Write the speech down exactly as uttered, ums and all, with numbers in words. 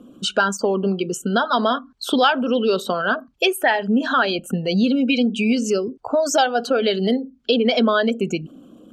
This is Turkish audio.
ben sordum gibisinden ama sular duruluyor sonra. Eser nihayetinde yirmi birinci yüzyıl konservatörlerinin eline emanet ediliyor.